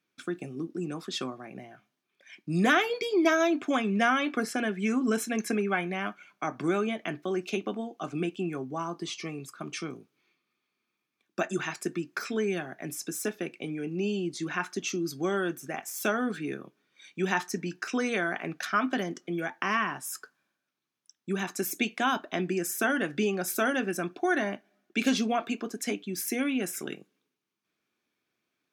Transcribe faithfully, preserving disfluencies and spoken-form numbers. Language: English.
freaking lutely know for sure right now. ninety-nine point nine percent of you listening to me right now are brilliant and fully capable of making your wildest dreams come true. But you have to be clear and specific in your needs. You have to choose words that serve you. You have to be clear and confident in your ask. You have to speak up and be assertive. Being assertive is important because you want people to take you seriously.